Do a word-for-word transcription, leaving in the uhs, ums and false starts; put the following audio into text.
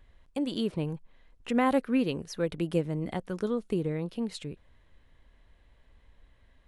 In the evening, dramatic readings were to be given at the Little Theatre in King Street.